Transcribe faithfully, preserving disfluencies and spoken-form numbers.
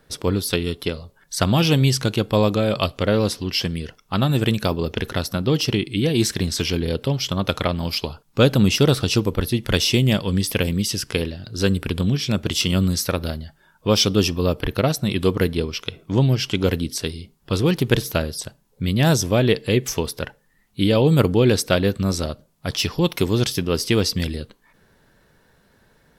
с полюса ее тела. Сама же мисс, как я полагаю, отправилась в лучший мир. Она наверняка была прекрасной дочерью, и я искренне сожалею о том, что она так рано ушла. Поэтому еще раз хочу попросить прощения у мистера и миссис Келли за непредумышленно причиненные страдания. Ваша дочь была прекрасной и доброй девушкой. Вы можете гордиться ей. Позвольте представиться. Меня звали Эйб Фостер, и я умер более ста лет назад от чехотки в возрасте двадцати восьми лет.